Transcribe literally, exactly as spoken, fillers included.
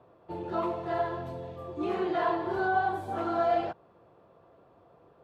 công tâm như là mưa rơi.